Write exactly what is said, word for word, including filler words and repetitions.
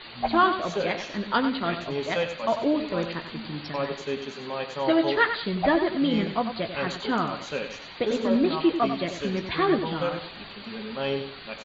Charged objects and uncharged objects are also attracted to each other. So attraction doesn't mean an object has charge, but if a mystery object can repel a charge,